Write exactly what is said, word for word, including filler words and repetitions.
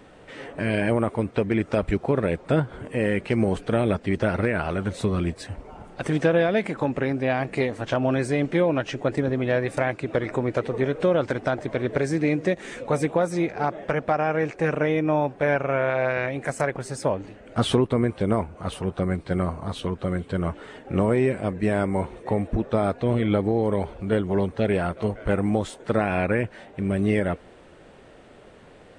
È una contabilità più corretta e che mostra l'attività reale del sodalizio. Attività reale che comprende anche, facciamo un esempio, una cinquantina di migliaia di franchi per il comitato direttore, altrettanti per il presidente, quasi quasi a preparare il terreno per eh, incassare questi soldi? Assolutamente no, assolutamente no, assolutamente no. Noi abbiamo computato il lavoro del volontariato per mostrare in maniera